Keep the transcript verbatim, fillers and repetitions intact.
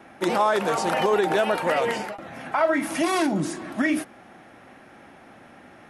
behind this, including Democrats. I refuse. Ref-